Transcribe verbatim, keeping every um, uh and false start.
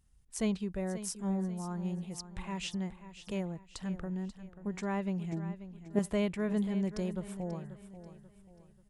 Saint Hubert's own longing, his passionate Gaelic temperament, were driving him as they had driven him the day before.